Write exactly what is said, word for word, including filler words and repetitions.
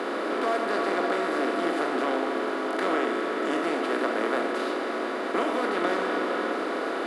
端着这个杯子一分钟，各位一定觉得没问题。如果你们